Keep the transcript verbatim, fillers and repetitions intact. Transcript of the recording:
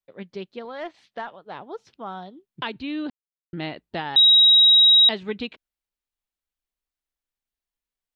ridiculous. That was that was fun. I do admit that as ridiculous